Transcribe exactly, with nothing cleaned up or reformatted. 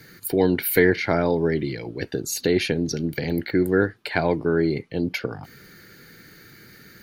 formed Fairchild Radio with its stations in Vancouver, Calgary and Toronto.